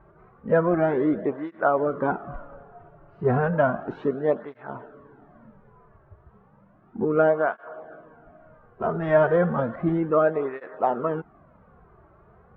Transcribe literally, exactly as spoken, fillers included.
မြတ်ဗုဒ္ဓဤတပိသာဝကယဟန္တာအရှင်မြတ်တွေဟာမူလကသံဃာထဲမှာခီးသွားနေတဲ့တာမန်